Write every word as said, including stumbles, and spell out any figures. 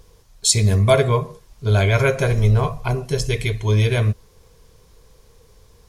Sin embargo, la guerra terminó antes de que pudieran